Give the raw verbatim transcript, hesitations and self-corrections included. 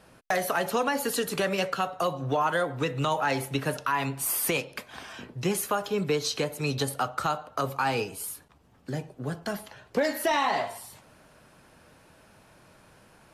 Guys, so I told my sister to get me a cup of water with no ice because I'm sick. This fucking bitch gets me just a cup of ice. Like, what the f- Princess!